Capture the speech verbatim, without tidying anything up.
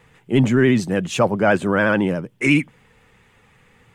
injuries and had to shuffle guys around. You have eight